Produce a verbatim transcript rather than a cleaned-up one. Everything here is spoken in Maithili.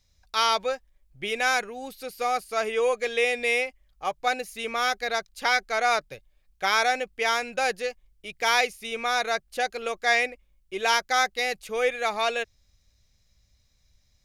आब बिना रूससँ सहयोग लेने अपन सीमाक रक्षा करत, कारण प्यान्दज इकाइ सीमा रक्षक लोकनि इलाकाकेँ छोड़ि रहल।